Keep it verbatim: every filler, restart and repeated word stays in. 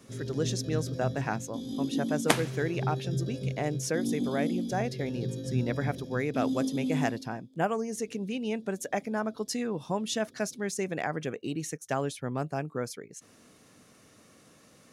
For delicious meals without the hassle, Home Chef has over thirty options a week and serves a variety of dietary needs, so you never have to worry about what to make ahead of time. Not only is it convenient, but it's economical too. Home Chef customers save an average of eighty-six dollars per month on groceries.